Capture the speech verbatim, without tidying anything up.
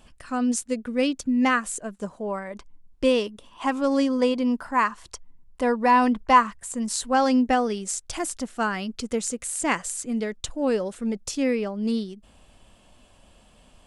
comes the great mass of the horde, big, heavily laden craft, their round backs and swelling bellies testifying to their success in their toil for material need.